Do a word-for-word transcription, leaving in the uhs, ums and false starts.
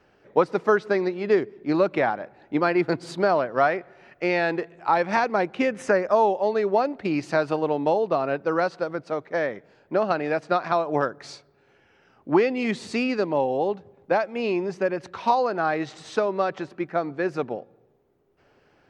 What's the first thing that you do? You look at it. You might even smell it, right? And I've had my kids say, oh, only one piece has a little mold on it. The rest of it's okay. No, honey, that's not how it works. When you see the mold, that means that it's colonized so much it's become visible.